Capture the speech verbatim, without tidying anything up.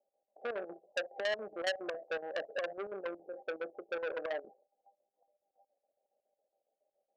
Queen performed bloodletting at every major political event.